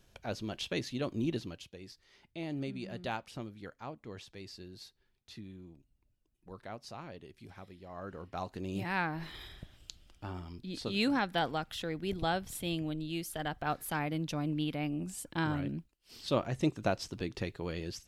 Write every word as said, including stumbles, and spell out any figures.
as much space. You don't need as much space, and maybe mm-hmm. adapt some of your outdoor spaces to work outside if you have a yard or balcony. Yeah. Um, y- so you have that luxury. We love seeing when you set up outside and join meetings. Um, right. So I think that that's the big takeaway is